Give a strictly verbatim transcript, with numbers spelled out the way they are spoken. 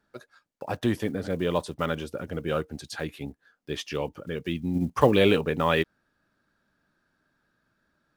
But I do think there's going to be a lot of managers that are going to be open to taking this job, and it would be probably a little bit naive